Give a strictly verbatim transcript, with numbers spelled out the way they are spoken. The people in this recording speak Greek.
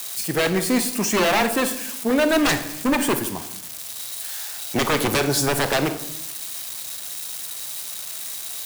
της κυβέρνησης, τους ιεράρχες που λένε ναι, δημοψήφισμα. Νίκο, η κυβέρνηση δεν θα κάνει